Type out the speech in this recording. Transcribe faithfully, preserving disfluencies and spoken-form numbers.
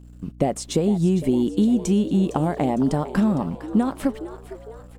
That's J U V E D E R M dot com. Not for